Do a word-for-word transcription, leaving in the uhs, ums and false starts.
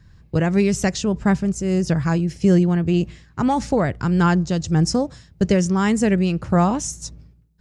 whatever your sexual preferences or how you feel you want to be, I'm all for it. I'm not judgmental, but there's lines that are being crossed